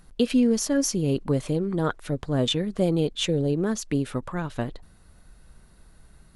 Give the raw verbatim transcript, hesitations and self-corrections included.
If you associate with him not for pleasure, then it surely must be for profit.